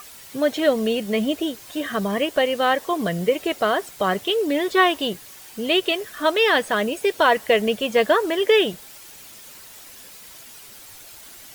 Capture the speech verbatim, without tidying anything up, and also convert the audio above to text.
मुझे उम्मीद नहीं थी कि हमारे परिवार को मंदिर के पास पार्किंग मिल जाएगी, लेकिन हमें आसानी से पार्क करने की जगह मिल गई।